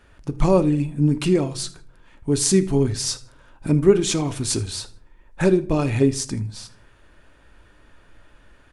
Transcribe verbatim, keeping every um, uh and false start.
The party in the kiosk was sepoys and British officers, headed by Hastings.